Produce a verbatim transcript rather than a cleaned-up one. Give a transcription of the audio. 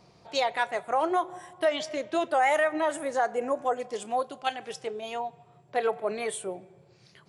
Κάθε χρόνο το Ινστιτούτο Έρευνας Βυζαντινού Πολιτισμού του Πανεπιστημίου Πελοποννήσου.